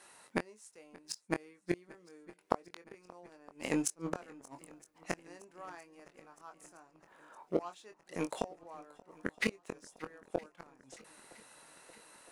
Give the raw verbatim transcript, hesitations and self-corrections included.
Many stains may be removed by dipping the linen in some buttermilk and then drying it in a hot sun. Wash it in cold water. Repeat this three or four times.